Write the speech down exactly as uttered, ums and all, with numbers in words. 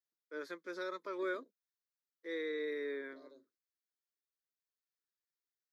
pero siempre se agarran para el huevo. Eh, claro.